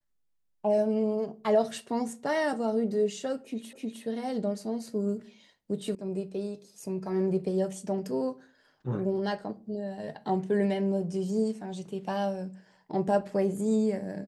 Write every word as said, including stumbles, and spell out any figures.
Euh, alors, je pense pas avoir eu de choc cultu- culturel dans le sens où, où tu dans des pays qui sont quand même des pays occidentaux, Ouais. où on a quand même euh, un peu le même mode de vie. Enfin, j'étais pas euh, en Papouasie.